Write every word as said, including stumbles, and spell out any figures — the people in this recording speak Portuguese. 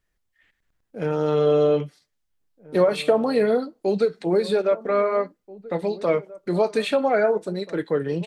Ah, eu acho que amanhã ou depois já dá pra, pra voltar. Eu vou até chamar ela também pra ir com a gente.